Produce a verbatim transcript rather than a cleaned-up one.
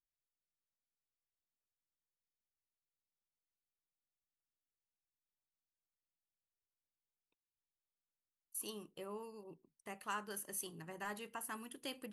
Sim, eu teclado assim, na verdade, passar muito tempo